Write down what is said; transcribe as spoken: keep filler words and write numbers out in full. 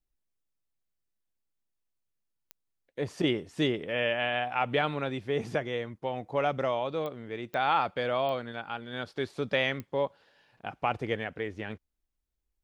Eh sì, sì, eh, abbiamo una difesa che è un po' un colabrodo in verità, però nella- al- nello stesso tempo, a parte che ne ha presi anche